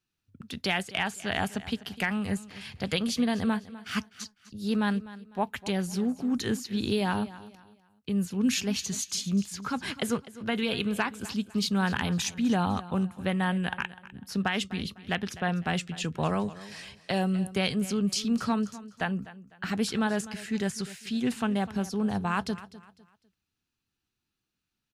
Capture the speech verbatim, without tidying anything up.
der als erster erster Pick gegangen ist, da denke ich mir dann immer, hat jemand Bock, der so gut ist wie er, in so ein schlechtes Team zu kommen? Also, weil du ja eben sagst, es liegt nicht nur an einem Spieler. Und wenn dann zum Beispiel, ich bleibe jetzt beim Beispiel Joe Burrow, ähm, der in so ein Team kommt, dann habe ich immer das Gefühl, dass so viel von der Person erwartet